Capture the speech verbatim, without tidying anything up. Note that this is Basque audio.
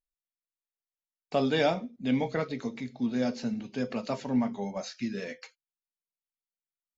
Taldea demokratikoki kudeatzen dute plataformako bazkideek.